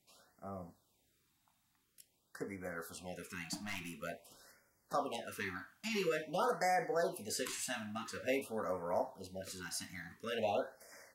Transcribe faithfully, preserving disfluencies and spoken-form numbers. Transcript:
Um, could be better for some other things, maybe, but probably not my favorite. Anyway, not a bad blade for the six or seven bucks I paid for it overall, as much as I sit here and complain about it.